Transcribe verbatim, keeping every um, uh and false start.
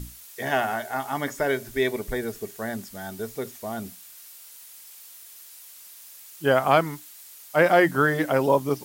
Yeah, I, I'm excited to be able to play this with friends, man. This looks fun. Yeah, I'm. I, I agree. I love this